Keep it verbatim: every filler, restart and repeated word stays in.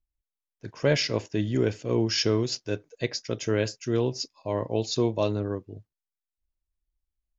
The crash of the U F O shows that extraterrestrials are also vulnerable.